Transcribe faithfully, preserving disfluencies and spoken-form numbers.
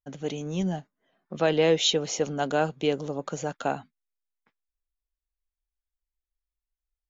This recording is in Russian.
на дворянина, валяющегося в ногах беглого казака.